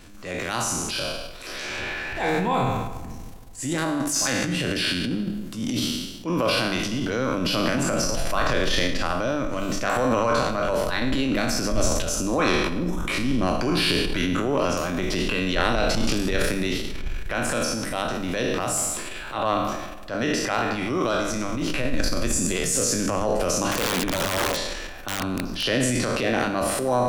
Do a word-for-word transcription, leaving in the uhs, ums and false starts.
der Graslutscher. Ja, guten Morgen. Sie haben zwei Bücher geschrieben, die ich unwahrscheinlich liebe und schon ganz, ganz oft weitergeschenkt habe. Und da wollen wir heute einmal drauf eingehen, ganz besonders auf das neue Buch, Klima-Bullshit-Bingo. Also ein wirklich genialer Titel, der, finde ich, ganz, ganz gut gerade in die Welt passt. Aber damit gerade die Hörer, die Sie noch nicht kennen, erstmal wissen, wer ist das denn überhaupt, was macht er denn überhaupt, ähm, stellen Sie sich doch gerne einmal vor,